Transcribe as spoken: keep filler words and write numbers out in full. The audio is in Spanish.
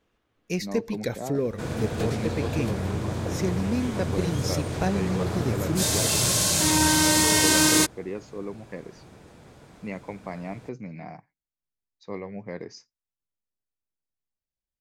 Este no, picaflor de porte pequeño se alimenta principalmente de frutas. Quería solo mujeres, ni acompañantes ni nada, solo mujeres.